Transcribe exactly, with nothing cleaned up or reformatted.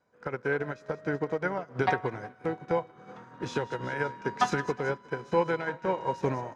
カルテやりましたということでは出てこない。そういうことを一生懸命やってきついことをやって、そうでないとその